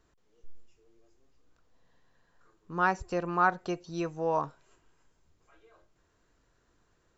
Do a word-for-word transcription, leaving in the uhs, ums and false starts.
мастер маркет его